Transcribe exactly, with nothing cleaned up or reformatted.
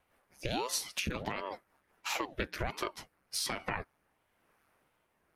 These children should be treated separately.